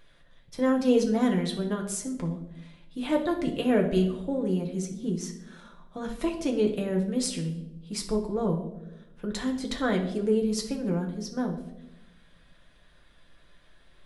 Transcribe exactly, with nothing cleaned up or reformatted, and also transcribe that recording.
Thénardier's manners were not simple. He had not the air of being wholly at his ease. While affecting an air of mystery, he spoke low. From time to time he laid his finger on his mouth.